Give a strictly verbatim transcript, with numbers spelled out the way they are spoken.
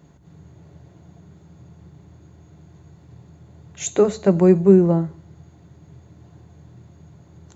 что с тобой было